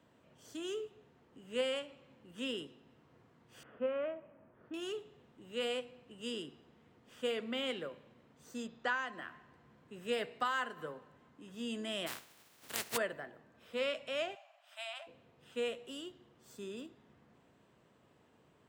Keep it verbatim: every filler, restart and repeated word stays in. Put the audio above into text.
Χι, γε, γη. Χε, χι, γε, γη. Gemelo, gitana, guepardo, guinea. Recuérdalo. G, E, G, G, I, G.